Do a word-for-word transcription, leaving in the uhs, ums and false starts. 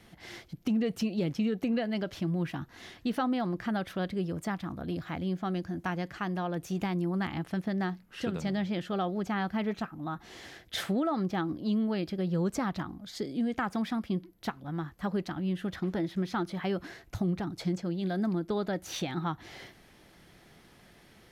盯着眼睛就盯着那个屏幕上。一方面我们看到除了这个油价涨得厉害，另一方面可能大家看到了鸡蛋牛奶纷纷呢，政府前段时间也说了物价要开始涨了。除了我们讲因为这个油价涨是因为大宗商品涨了嘛，它会涨运输成本什么上去，还有通胀，全球印了那么多的钱哈。